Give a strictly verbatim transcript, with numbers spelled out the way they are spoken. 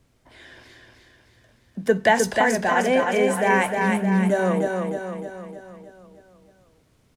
The best, the best part about, about it is, is that, that you know, know, know, know, know.